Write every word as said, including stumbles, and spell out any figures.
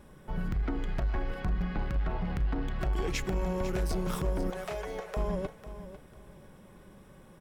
یک بار از این خانه